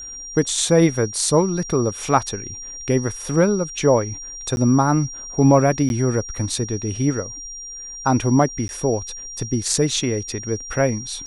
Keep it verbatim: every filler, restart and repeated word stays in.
which savoured so little of flattery, gave a thrill of joy to the man whom already Europe considered a hero, and who might be thought to be satiated with praise.